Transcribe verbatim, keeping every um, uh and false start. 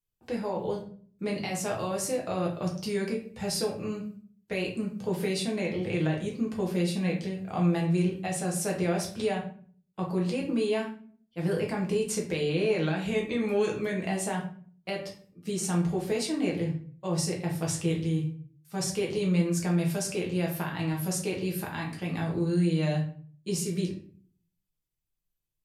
behovet, men altså også at, at dyrke personen bag den professionelle, eller i den professionelle, om man vil. Altså, så det også bliver at gå lidt mere, jeg ved ikke om det er tilbage eller hen imod, men altså, at vi som professionelle også er forskellige. Forskellige mennesker med forskellige erfaringer, forskellige forankringer ude i, uh, i civil